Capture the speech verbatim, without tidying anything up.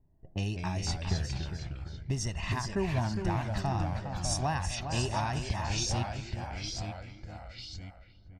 A I security. Visit HackerOne dot com slash A I dash safety.